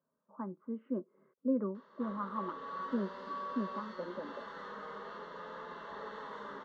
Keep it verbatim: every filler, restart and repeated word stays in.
换资讯，例如电话号码、信息、信箱等等的。